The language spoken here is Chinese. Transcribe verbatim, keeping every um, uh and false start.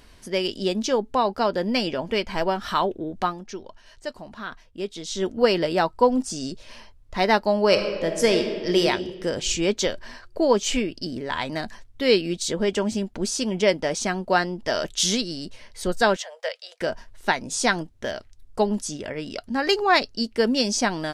这个研究报告的内容对台湾毫无帮助，这恐怕也只是为了要攻击台大公卫的这两个学者过去以来呢对于指挥中心不信任的相关的质疑所造成的一个反向的攻击而已。那另外一个面向呢，